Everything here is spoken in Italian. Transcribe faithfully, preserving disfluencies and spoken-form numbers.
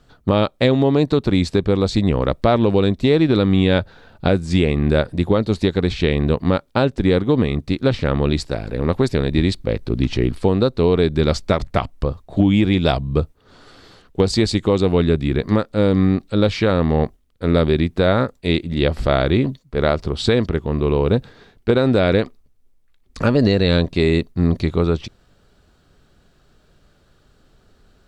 Ma è un momento triste per la signora. Parlo volentieri della mia azienda, di quanto stia crescendo, ma altri argomenti lasciamoli stare. È una questione di rispetto, dice il fondatore della startup Quirilab. Qualsiasi cosa voglia dire, ma um, lasciamo la verità e gli affari, peraltro sempre con dolore, per andare a vedere anche mh, che cosa ci